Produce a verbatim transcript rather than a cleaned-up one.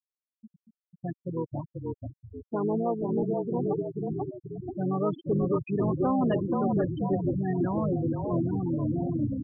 C'est un endroit où on a vécu longtemps. C'est un endroit où on a vécu longtemps. On a vécu depuis un an et